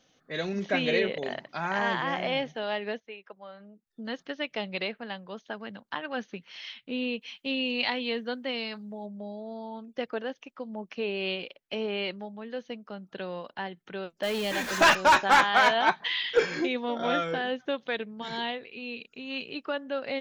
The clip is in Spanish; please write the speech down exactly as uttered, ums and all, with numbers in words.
Era un Sí, cangrejo. ah, Ah, ah, ah, ya. eso, algo así, como un- una especie de cangrejo, langosta, bueno, algo así. Y, y ahí es donde Momo, ¿te acuerdas que como que eh, Momo los encontró al prota y a la pelirrosada? Y Momo Ah, estaba súper mal y, y, y cuando